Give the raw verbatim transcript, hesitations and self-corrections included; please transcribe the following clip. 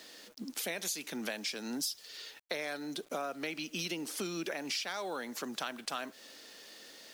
fantasy conventions and uh, maybe eating food and showering from time to time.